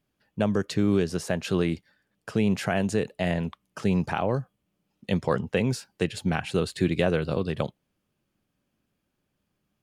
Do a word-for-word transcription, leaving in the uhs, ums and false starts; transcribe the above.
Number two is essentially clean transit and clean power. Important things. They just mash those two together, though. They don't